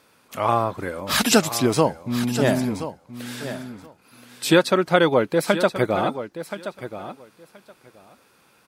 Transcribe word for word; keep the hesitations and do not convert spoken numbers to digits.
아, 그래요? 하도 자주 틀려서. 아, 음, 하도 자주 예. 틀려서. 음, 예. 지하철을 타려고 할 때 살짝 배가, 살짝 배가,